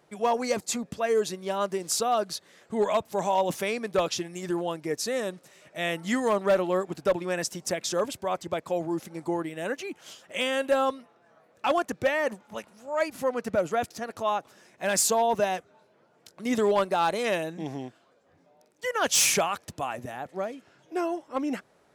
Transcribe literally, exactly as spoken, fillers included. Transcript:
While we have two players in Yanda and Suggs who are up for Hall of Fame induction and neither one gets in, and you were on Red Alert with the W N S T Tech Service, brought to you by Cole Roofing and Gordian Energy, and um, I went to bed, like right before I went to bed, it was right after ten o'clock, and I saw that neither one got in. Mm-hmm. You're not shocked by that, right? No, I mean,